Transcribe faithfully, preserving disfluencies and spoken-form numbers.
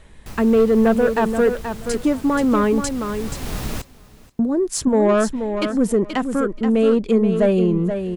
I made another effort to give my mind. Once more, it was an effort made in vain.